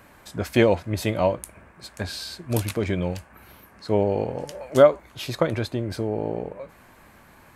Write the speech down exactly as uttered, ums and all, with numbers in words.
the fear of missing out, as most people should know. So, well, she's quite interesting. So,